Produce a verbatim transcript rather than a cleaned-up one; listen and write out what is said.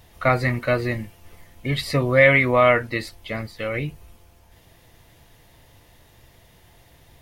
Cousin, cousin, it's a very war, this Chancery.